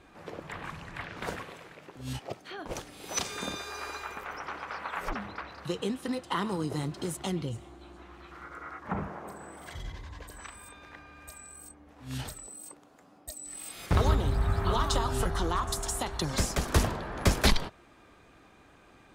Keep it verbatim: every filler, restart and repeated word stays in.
The infinite ammo event is ending. Warning, watch out for collapsed sectors.